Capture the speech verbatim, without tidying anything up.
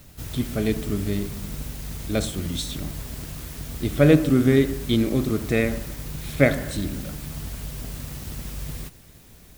qu'il fallait trouver la solution. Il fallait trouver une autre terre fertile.